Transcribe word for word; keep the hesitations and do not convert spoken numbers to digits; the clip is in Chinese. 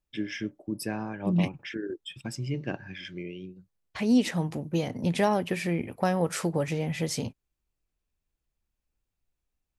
直是顾家，然后导致缺乏新鲜感，还是什么原因呢？它一成不变。你知道，就是关于我出国这件事情，